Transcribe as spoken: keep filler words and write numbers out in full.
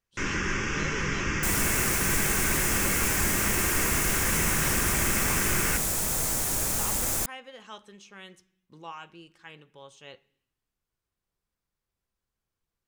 Private health insurance lobby kind of bullshit.